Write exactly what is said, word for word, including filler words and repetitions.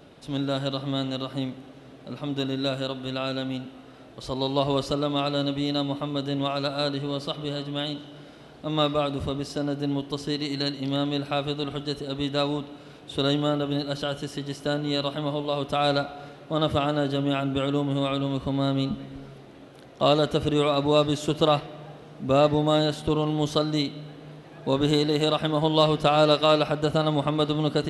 بسم الله الرحمن الرحيم. الحمد لله رب العالمين، وصلى الله وسلم على نبينا محمد وعلى آله وصحبه أجمعين. أما بعد، فبالسند المتصل إلى الإمام الحافظ الحجة أبي داود سليمان بن الأشعث السجستاني رحمه الله تعالى، ونفعنا جميعا بعلومه وعلومكم آمين. قال: تفريع أبواب السترة، باب ما يستر المصلي. وبه إليه رحمه الله تعالى قال: حدثنا محمد بن كثير